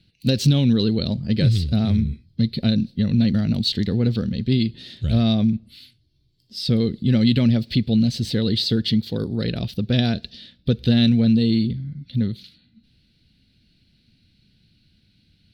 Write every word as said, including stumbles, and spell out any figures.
that's known really well, I guess. Mm-hmm. Um, like, uh, you know, Nightmare on Elm Street or whatever it may be. Right. Um, so, you know, you don't have people necessarily searching for it right off the bat. But then when they kind of